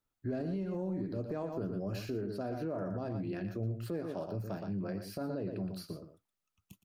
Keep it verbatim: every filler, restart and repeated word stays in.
元音欧语的标准模式在日耳曼语言中最好的反应为三类动词。